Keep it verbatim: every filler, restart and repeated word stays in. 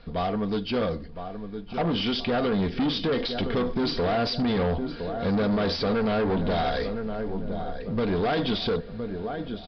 The bottom of the jug. I was just gathering a few sticks to cook this last meal, and then my son and I will die. But Elijah said,